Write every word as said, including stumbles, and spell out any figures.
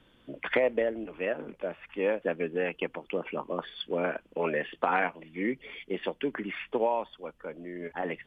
très belle nouvelle parce que ça veut dire que Porto Flora soit, on espère, vu et surtout que l'histoire soit connue à l'extérieur.